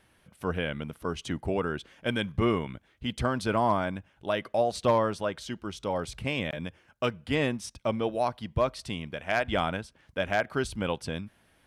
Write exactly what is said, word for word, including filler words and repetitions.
for him in the first two quarters, and then boom, he turns it on like all-stars, like superstars can, against a Milwaukee Bucks team that had Giannis, that had Chris Middleton,